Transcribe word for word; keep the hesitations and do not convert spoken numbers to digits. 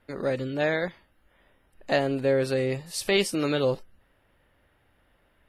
right in there, and there's a space in the middle.